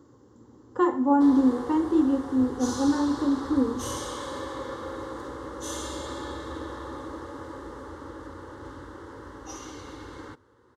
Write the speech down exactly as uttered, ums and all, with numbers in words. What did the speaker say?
Kat Von D, Fenty Beauty, and American Crew.